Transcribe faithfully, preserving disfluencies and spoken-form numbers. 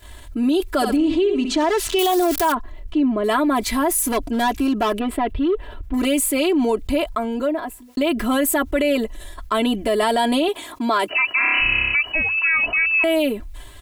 मी कधीही विचारच केला नव्हता की मला माझ्या स्वप्नातील बागेसाठी पुरेसे मोठे अंगण असलेले घर सापडेल आणि दलालाने माझे